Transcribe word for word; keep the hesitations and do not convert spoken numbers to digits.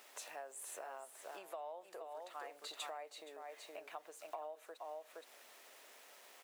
has uh, evolved, evolved over time, over time to try to, to, try to encompass, encompass all for all for.